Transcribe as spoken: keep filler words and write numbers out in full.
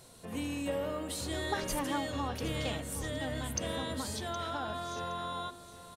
No matter how hard it gets, no matter how much it hurts,